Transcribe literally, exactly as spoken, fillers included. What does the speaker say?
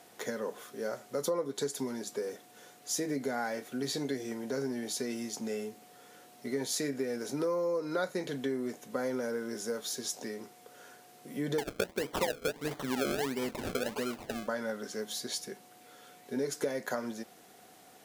care of. Yeah, that's one of the testimonies there. See the guy, if you listen to him, he doesn't even say his name. You can see there, there's no nothing to do with binary reserve system. You'd expect the corporate to be lying there to binary reserve system. The next guy comes in.